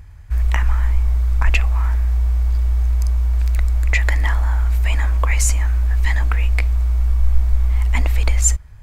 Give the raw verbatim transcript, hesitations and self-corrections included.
Am I? Ajawan. Trigonella, Phainum Gracium, Fenugreek, and Fetus